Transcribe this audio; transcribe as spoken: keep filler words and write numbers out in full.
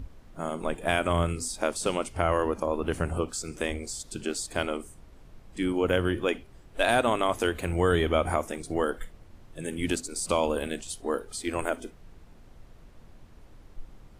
um, like add-ons have so much power with all the different hooks and things to just kind of do whatever. Like the add-on author can worry about how things work, and then you just install it and it just works. You don't have to